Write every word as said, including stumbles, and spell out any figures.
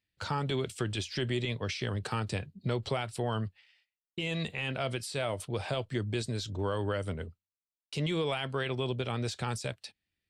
conduit for distributing or sharing content. No platform in and of itself will help your business grow revenue. Can you elaborate a little bit on this concept?